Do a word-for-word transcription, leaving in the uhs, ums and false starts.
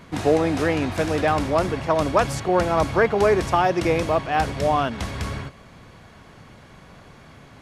Bowling Green, Findlay down one, but Kellen Wetz scoring on a breakaway to tie the game up at one.